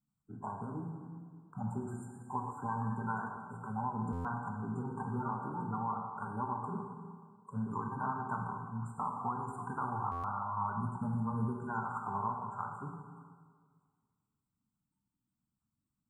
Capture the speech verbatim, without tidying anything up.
الإعدادي كان في كورس يعني كده كان هو بيدينا كان بيدينا التربية الرياضية اللي هو الرياضة كده، كان بيقول لنا أنت مستوى كويس وكده وهديك من وادي دجلة اختبارات ومش عارف إيه.